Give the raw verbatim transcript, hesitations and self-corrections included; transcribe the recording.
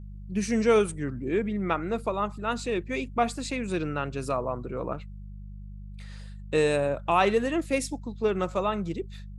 düşünce özgürlüğü bilmem ne falan filan şey yapıyor. İlk başta şey üzerinden cezalandırıyorlar. Ee, ailelerin Facebook gruplarına falan girip